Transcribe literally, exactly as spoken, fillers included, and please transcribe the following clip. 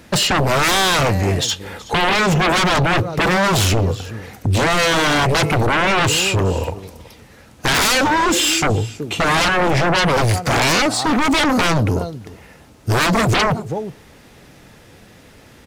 Chaves, com o ex-governador preso de Mato Grosso. É isso que é o julgamento. Está se revelando. Nada a ver.